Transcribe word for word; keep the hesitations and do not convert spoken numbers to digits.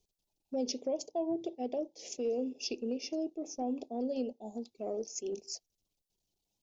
When she crossed over to adult film, she initially performed only in all-girl scenes.